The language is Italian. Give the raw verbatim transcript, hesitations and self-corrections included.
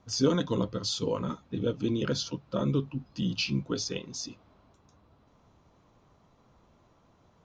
L'azione con la persona deve avvenire sfruttando tutti i cinque sensi.